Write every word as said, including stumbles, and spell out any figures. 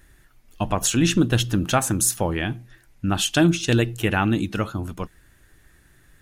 "Opatrzyliśmy też tymczasem swoje, na szczęście lekkie rany i trochę wypoczęli."